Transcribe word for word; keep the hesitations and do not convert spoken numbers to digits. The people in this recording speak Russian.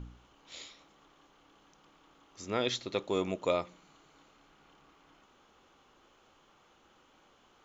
знаешь что такое мука